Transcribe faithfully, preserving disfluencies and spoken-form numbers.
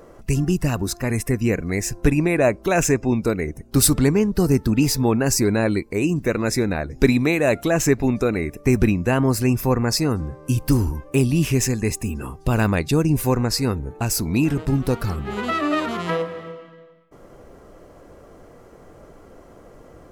te invita a buscar este viernes primera clase punto net, tu suplemento de turismo nacional e internacional. primera clase punto net, te brindamos la información y tú eliges el destino. Para mayor información, asumir punto com.